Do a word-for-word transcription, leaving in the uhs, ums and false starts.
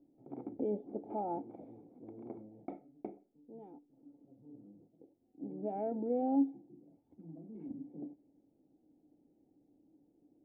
is the pot. Now, Barbara